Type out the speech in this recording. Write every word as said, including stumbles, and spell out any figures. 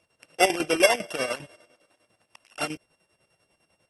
over the long term, and